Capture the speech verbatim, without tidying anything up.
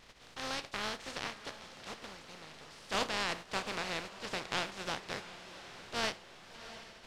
I like Alex's actor. Oh, boy, so bad talking about him, just saying Alex's actor. But